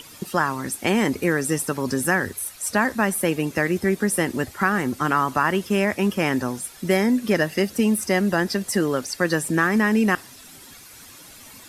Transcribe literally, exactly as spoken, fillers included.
flowers, and irresistible desserts. Start by saving thirty-three percent with Prime on all body care and candles. Then get a fifteen stem bunch of tulips for just nine ninety-nine.